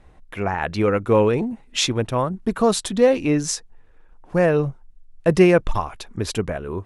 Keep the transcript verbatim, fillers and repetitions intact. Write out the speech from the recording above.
"Glad you're a-going," she went on, "because today is, well, a day apart, Mister Bellew.